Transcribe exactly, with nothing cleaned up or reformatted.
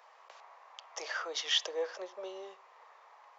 ты хочешь трахнуть меня